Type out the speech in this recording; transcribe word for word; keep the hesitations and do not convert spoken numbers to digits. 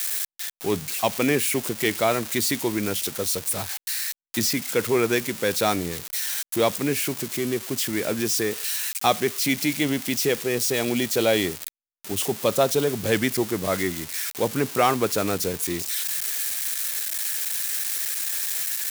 वो अपने सुख के कारण किसी को भी नष्ट कर सकता है। किसी कठोर हृदय की पहचान ही है तो अपने सुख के लिए कुछ भी। अब जैसे आप एक चींटी के भी पीछे अपने ऐसे अंगुली चलाइए, उसको पता चलेगा भयभीत होकर भागेगी, वो अपने प्राण बचाना चाहती है।